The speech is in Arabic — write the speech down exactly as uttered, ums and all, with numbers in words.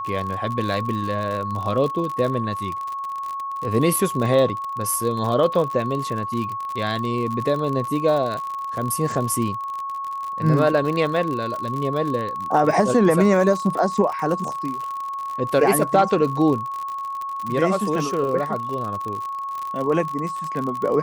يعني بحب اللعيب اللي مهاراته تعمل نتيجة. فينيسيوس مهاري بس مهاراته ما بتعملش نتيجة، يعني بتعمل نتيجة خمسين خمسين. انما امم لامين يامال لا، لامين يامال انا بحس ان لامين الترقيصة يامال اصلا في اسوأ حالاته خطير. الترقيصة يعني بتاعته فينيسيوس للجون، بيرقص فينيسيوس لما وشه بيبقى رايح على وحش، الجون على طول. انا بقول لك فينيسيوس لما بيبقى